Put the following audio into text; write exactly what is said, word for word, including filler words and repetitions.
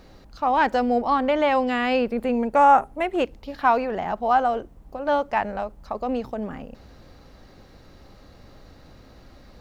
เขาอาจจะ move on ได้เร็วไงจริงๆมันก็ไม่ผิดที่เขาอยู่แล้วเพราะว่าเราก็เลิกกันแล้วเขาก็มีคนใหม่